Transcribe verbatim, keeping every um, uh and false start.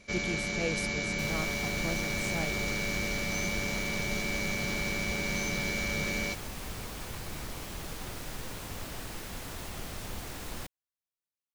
Vicky's face was not a pleasant sight.